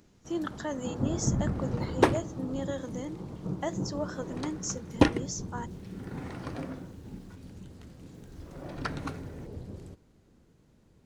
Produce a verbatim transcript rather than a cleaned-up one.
Tineqqadin-is akked lḥilat n yiɣiɣden ad ttwaxedment s ddheb yeṣfan.